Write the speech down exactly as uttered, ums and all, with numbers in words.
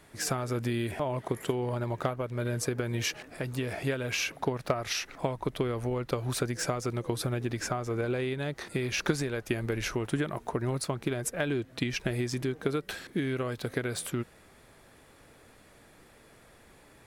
Századi alkotó, hanem a Kárpát-medencében is egy jeles kortárs alkotója volt a huszadik századnak, a huszonegyedik század elejének, és közéleti ember is volt ugyanakkor nyolcvankilenc előtt is, nehéz idők között, ő rajta keresztül